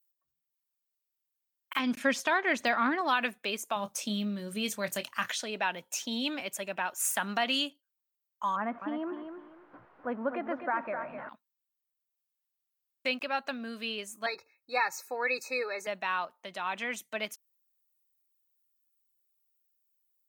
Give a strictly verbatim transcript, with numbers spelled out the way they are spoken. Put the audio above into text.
And for starters, there aren't a lot of baseball team movies where it's like actually about a team. It's like about somebody on a team. On a team. Like, look, like, at, this look at this bracket right now. Think about the movies. Like, yes, forty-two is about the Dodgers, but it's